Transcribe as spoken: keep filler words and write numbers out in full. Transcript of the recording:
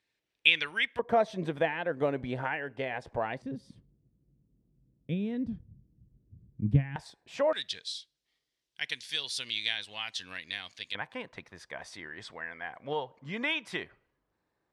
And the repercussions of that are going to be higher gas prices and gas shortages. I can feel some of you guys watching right now thinking, I can't take this guy serious wearing that. Well, you need to.